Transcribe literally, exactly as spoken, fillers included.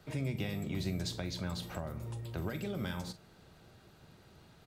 Thing again using the Space Mouse Pro. The regular mouse